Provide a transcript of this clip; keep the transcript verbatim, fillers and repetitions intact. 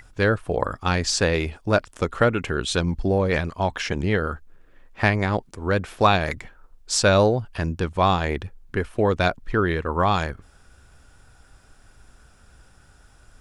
Therefore, I say, let the creditors employ an auctioneer, hang out the red flag, sell and divide before that period arrive.